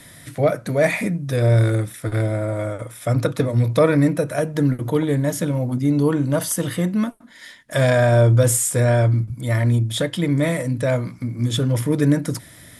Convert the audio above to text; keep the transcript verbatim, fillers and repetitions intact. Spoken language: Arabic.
في وقت واحد. آه، ف... فانت بتبقى مضطر ان انت تقدم لكل الناس اللي موجودين دول نفس الخدمة. آه، بس آه، يعني بشكل ما انت مش المفروض ان انت